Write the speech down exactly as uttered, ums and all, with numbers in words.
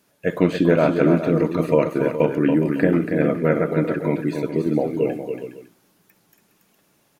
È considerata l'ultima roccaforte del popolo Jurchen nella guerra contro i conquistatori mongoli.